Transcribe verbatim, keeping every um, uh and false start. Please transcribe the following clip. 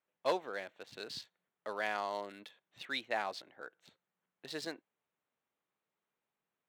overemphasis around three thousand hertz. This isn't